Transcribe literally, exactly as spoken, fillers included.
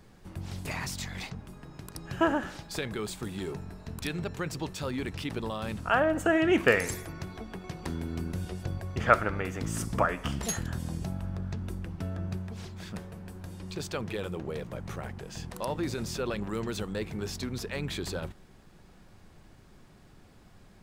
Bastard. Same goes for you. Didn't the principal tell you to keep in line? I didn't say anything. You have an amazing spike. Just don't get in the way of my practice. All these unsettling rumors are making the students anxious after.